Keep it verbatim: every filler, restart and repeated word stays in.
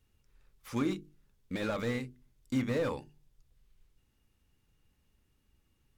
Fui, me lavé y veo.